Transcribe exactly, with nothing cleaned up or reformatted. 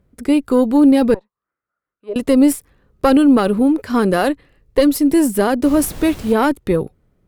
پتہٕ گٔیہ قوبوٗ نیبر ییٚلہ تٔمس پنن مرحوٗم خانٛدار تٔمۍ سٕنٛدس زا دۄہس پٮ۪ٹھ یاد پیوٚو۔